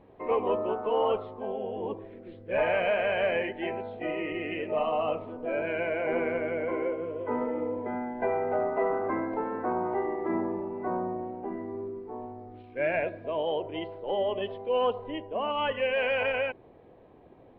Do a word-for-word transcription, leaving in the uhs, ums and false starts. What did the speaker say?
На мототочку жде дівчина, жде. Вже за обрій сонечко сідає.